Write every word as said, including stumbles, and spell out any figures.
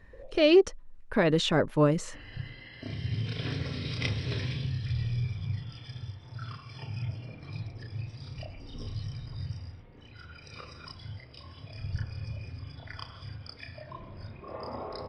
"Kate!" cried a sharp voice.